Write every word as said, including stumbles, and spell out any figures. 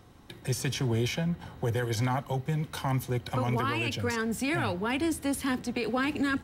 a situation where there is not open conflict but among the religions. But why at ground zero? Yeah. Why does this have to be, why not